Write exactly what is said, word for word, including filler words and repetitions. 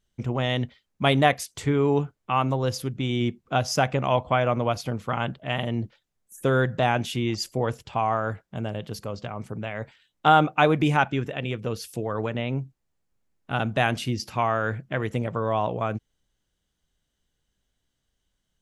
to win. My next two on the list would be uh, second, All Quiet on the Western Front, and third, Banshees, fourth, Tar, and then it just goes down from there. Um, I would be happy with any of those four winning. Um, Banshees, Tar, Everything Everywhere All at Once.